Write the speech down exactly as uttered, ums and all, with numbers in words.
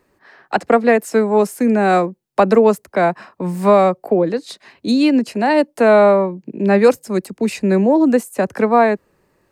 отправляет своего сына-подростка в колледж и начинает э, наверстывать упущенную молодость, открывает